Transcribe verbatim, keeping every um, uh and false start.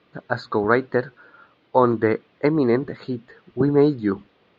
as co-writer on the eminent hit We Made You.